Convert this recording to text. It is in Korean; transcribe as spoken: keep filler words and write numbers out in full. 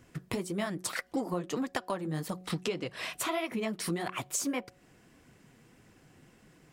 급해지면 자꾸 그걸 쪼물딱거리면서 붓게 돼요. 차라리 그냥 두면 아침에